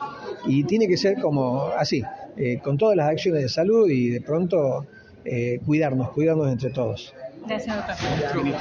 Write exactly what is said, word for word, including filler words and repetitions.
Y tiene que ser como así, eh, con todas las acciones de salud y de pronto eh, cuidarnos, cuidarnos entre todos. Gracias, doctor.